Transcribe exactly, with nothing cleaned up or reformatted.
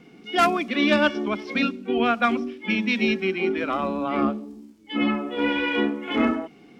Ja, i gräs då svilt på Adams, di-di-di-di-di-di-alla.